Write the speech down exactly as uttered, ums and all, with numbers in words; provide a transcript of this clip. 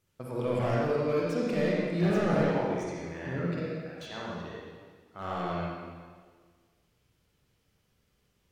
A little hard, but it's okay. You're That's what right. I always do, man. You're okay. I challenge it. Um,